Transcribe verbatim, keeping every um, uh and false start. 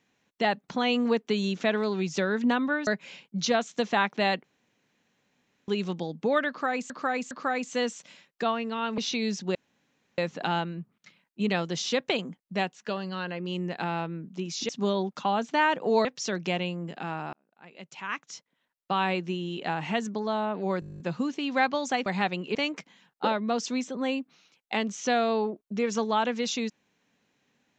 that playing with the Federal Reserve numbers, or just the fact that unbelievable border crisis, crisis, crisis going on, issues with, with um, you know, the shipping that's going on. I mean, um, these ships will cause that, or ships are getting uh, attacked by the uh, Hezbollah or the Houthi rebels. I we're having, I think, uh, most recently. And so there's a lot of issues